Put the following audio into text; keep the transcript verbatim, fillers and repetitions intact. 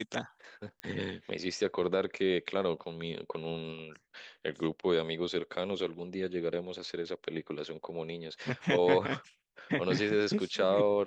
ahorita. Me hiciste acordar que, claro, con mi, con un el grupo de amigos cercanos, algún día llegaremos a hacer esa película, son como niños. O, o no sé si has escuchado